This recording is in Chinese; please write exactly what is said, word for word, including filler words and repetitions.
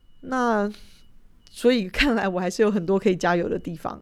那所以看来我还是有很多可以加油的地方。